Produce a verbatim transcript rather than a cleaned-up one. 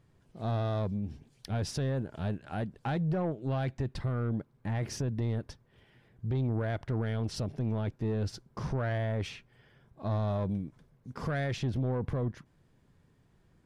Um, I said I, I I don't like the term accident being wrapped around something like this. Crash. Um, crash is more approach